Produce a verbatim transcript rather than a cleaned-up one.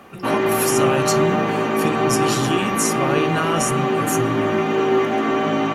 Kopfseiten finden sich je zwei Nasenöffnungen.